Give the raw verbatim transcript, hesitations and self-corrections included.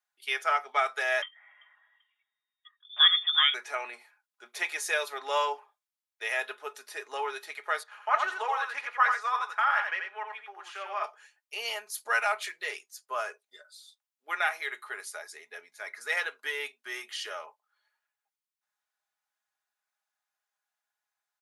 You can't talk about that. Tony, the ticket sales were low. They had to put the t- lower the ticket price. Why don't you just lower the ticket prices all the time? Maybe more people would show up and spread out your dates. But yes, we're not here to criticize A E W tonight because they had a big, big show.